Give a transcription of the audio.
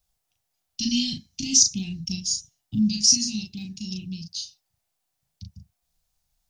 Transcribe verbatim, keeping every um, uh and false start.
Tenia tres plantes, amb accés a la planta del mig.